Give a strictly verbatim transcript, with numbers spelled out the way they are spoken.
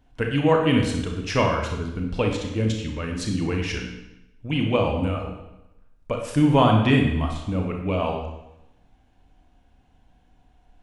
That you are innocent of the charge that has been placed against you by insinuation, we well know. But Thuvan Din must know it well.